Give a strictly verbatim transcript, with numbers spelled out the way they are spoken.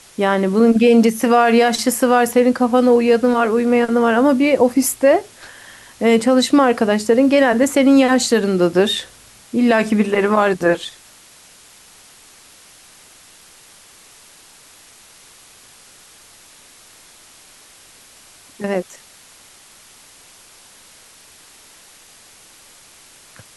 Yani bunun gencisi var, yaşlısı var, senin kafana uyanı var, uymayanı var ama bir ofiste e, çalışma arkadaşların genelde senin yaşlarındadır. İlla ki birileri vardır. Evet.